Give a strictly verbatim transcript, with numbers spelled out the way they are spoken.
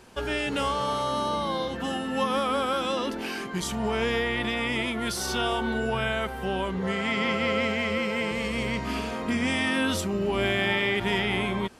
In all the world is waiting somewhere for me, is waiting.